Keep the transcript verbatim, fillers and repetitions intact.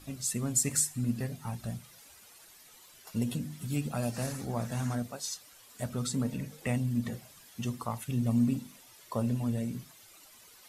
Point seven six metre आता है, लेकिन ये आ जाता है वो आता है हमारे पास अप्रोक्सीमेटली टेन मीटर, जो काफ़ी लंबी कॉलम हो जाएगी।